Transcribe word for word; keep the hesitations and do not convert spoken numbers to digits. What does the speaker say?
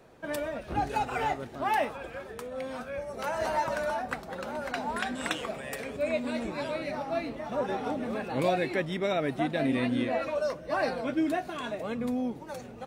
我老在各级别个没几点的人机。我丢了大嘞。我丢。